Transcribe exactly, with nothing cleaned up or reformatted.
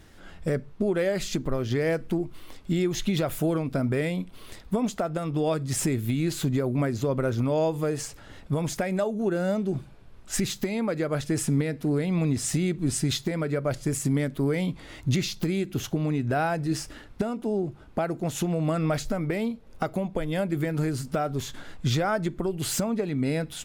É, por este projeto e os que já foram também. Vamos estar dando ordem de serviço de algumas obras novas, vamos estar inaugurando sistema de abastecimento em municípios, sistema de abastecimento em distritos, comunidades, tanto para o consumo humano, mas também acompanhando e vendo resultados já de produção de alimentos,